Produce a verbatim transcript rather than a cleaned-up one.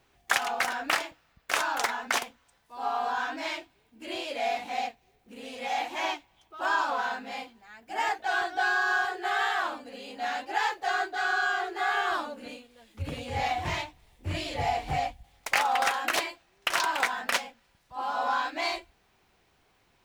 Poame, poame, poame, grirehe, grirehe, poame. Na gratondo na ungri, na gratondo na ungri, grirehe, grirehe, poame, poame, poame.